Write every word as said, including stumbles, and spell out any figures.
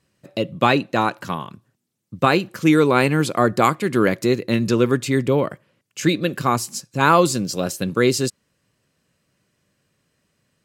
at Byte dot com. Byte clear liners are doctor-directed and delivered to your door. Treatment costs thousands less than braces.